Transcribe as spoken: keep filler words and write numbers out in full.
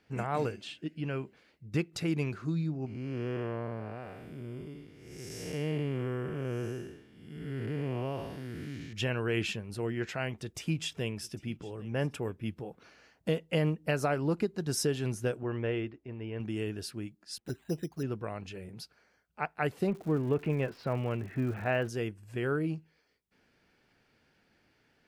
knowledge, you know, dictating who you will. Generations, or you're trying to teach things to people or mentor people. And, and as I look at the decisions that were made in the N B A this week, specifically LeBron James, I, I think we're looking at someone who has a very